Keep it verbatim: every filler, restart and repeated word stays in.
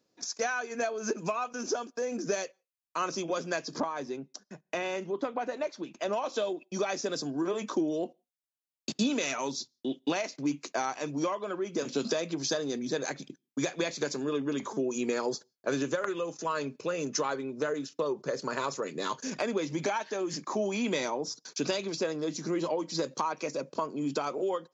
Scallion that was involved in some things that honestly wasn't that surprising. And we'll talk about that next week. And also, you guys sent us some really cool emails last week, uh, and we are going to read them. So thank you for sending them. You said actually, we got we actually got some really really cool emails. And there's a very low flying plane driving very slow past my house right now. Anyways, we got those cool emails. So thank you for sending those. You can reach always at podcast at punk news dot org.